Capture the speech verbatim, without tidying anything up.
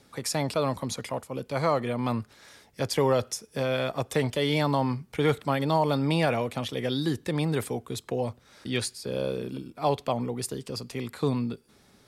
Sängkläder kommer såklart vara lite högre, men jag tror att, eh, att tänka igenom produktmarginalen mera och kanske lägga lite mindre fokus på just eh, outbound-logistik, alltså till kund.